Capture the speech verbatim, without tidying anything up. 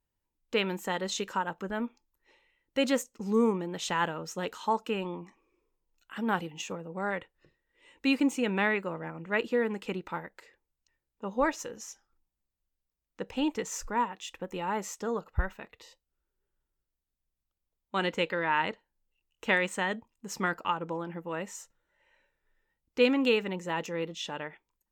Damon said as she caught up with him. They just loom in the shadows, like hulking... I'm not even sure the word. But you can see a merry-go-round right here in the kiddie park. The horses. The paint is scratched, but the eyes still look perfect. Want to take a ride? Carrie said, the smirk audible in her voice. Damon gave an exaggerated shudder.